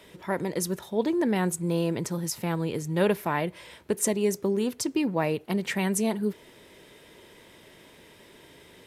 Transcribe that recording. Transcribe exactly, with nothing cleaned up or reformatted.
The department is withholding the man's name until his family is notified, but said he is believed to be white and a transient who